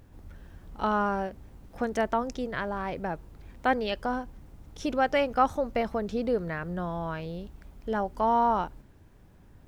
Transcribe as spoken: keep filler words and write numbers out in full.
เอ่อควรจะต้องกินอะไรแบบตอนนี้ก็คิดว่าตัวเองก็คงเป็นคนที่ดื่มน้ำน้อยแล้วก็